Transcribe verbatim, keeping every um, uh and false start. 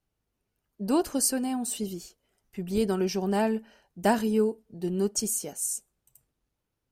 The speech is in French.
D'autres sonnets ont suivi, publiés dans le journal Diário de Notícias.